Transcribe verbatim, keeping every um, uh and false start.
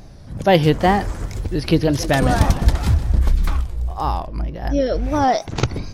If I hit that, this kid's gonna spam it. Oh my god. Dude, what?